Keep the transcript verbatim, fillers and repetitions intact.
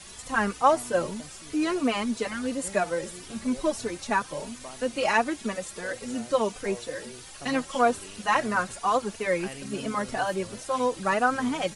time also, the young man generally discovers, in compulsory chapel, that the average minister is a dull preacher. And of course, that knocks all the theories of the immortality of the soul right on the head.